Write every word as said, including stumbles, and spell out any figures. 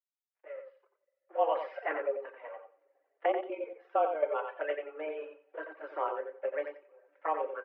There's Wallace and Elizabeth Helen. Thank you so very much for letting me listen to Simon, the rest from England.